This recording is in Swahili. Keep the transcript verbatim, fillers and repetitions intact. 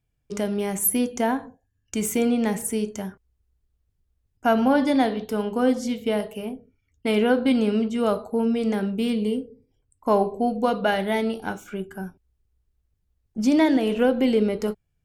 mia sita tisini na sita. Pamoja na vitongoji vyake, Nairobi ni mji wa kumi na mbili kwa ukubwa barani Afrika. Jina Nairobi limetokana